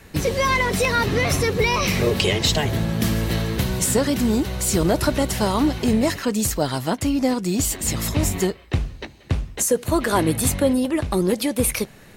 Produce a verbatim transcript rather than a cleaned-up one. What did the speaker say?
Tu peux ralentir un peu, s'il te plaît? Ok, Einstein. six heures trente sur notre plateforme et mercredi soir à vingt et une heures dix sur France deux. Ce programme est disponible en audio description.